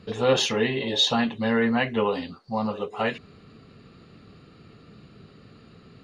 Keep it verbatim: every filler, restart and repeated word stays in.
Adversary is Saint Mary Magdalene, one of the patrons